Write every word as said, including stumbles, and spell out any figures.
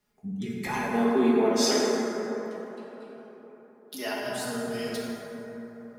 you've got to know who you want to serve. Yeah, absolutely. It's